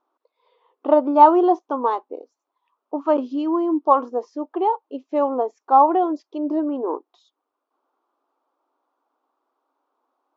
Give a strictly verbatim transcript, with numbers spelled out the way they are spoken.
Ratlleu-hi les tomates, afegiu-hi un pols de sucre i feu-les coure uns quinze minuts.